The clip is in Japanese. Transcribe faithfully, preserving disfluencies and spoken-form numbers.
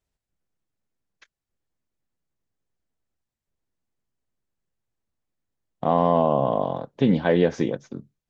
ああ、手に入りやすいやつ。